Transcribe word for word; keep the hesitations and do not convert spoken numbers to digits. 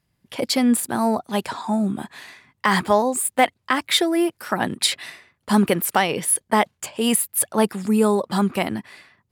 Kitchens smell like home. Apples that actually crunch. Pumpkin spice that tastes like real pumpkin.